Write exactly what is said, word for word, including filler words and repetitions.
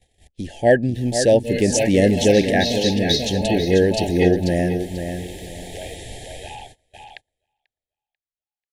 He hardened himself against the angelic action and the gentle words of the old man.